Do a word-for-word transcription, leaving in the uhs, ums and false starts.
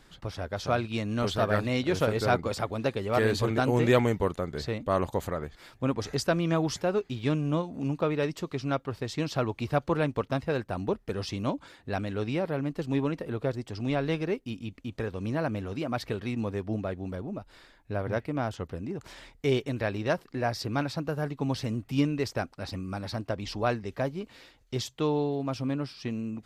Pues si acaso alguien no pues estaba acá, en ellos, esa, esa cuenta que lleva que es importante. Un día muy importante sí. para los cofrades. Bueno, pues esta a mí me ha gustado y yo no nunca hubiera dicho que es una procesión, salvo quizá por la importancia del tambor, pero si no, la melodía realmente es muy bonita y lo que has dicho es muy alegre y, y, y predomina la melodía más que el ritmo de bumba y bumba y bumba. La verdad que me ha sorprendido. Eh, en realidad, la Semana Santa, tal y como se entiende, esta, la Semana Santa visual de calle, esto más o menos, sin,